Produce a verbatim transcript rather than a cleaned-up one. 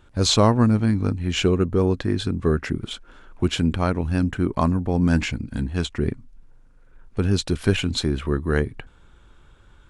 As sovereign of England, he showed abilities and virtues which entitle him to honorable mention in history, but his deficiencies were great.